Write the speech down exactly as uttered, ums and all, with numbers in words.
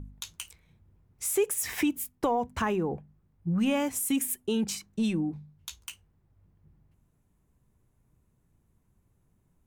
Six feet tall tile wear six inch heel.